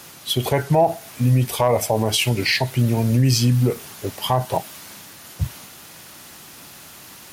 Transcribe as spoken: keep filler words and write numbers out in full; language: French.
Ce traitement limitera la formation de champignons nuisibles au printemps.